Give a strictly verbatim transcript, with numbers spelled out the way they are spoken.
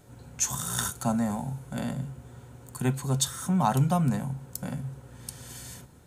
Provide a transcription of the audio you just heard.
쫙 가네요. 예. 그래프가 참 아름답네요. 예.